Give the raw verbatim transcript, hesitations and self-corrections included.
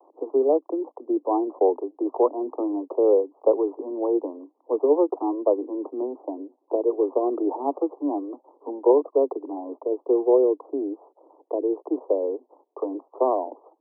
His reluctance to be blindfolded before entering a carriage that was in waiting was overcome by the intimation that it was on behalf of him whom both recognized as their royal chief, that is to say, Prince Charles.